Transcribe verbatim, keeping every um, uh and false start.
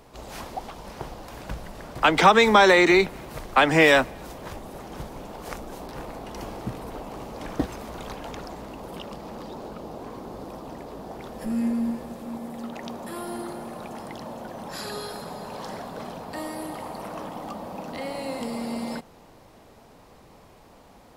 I'm coming, my lady. I'm here.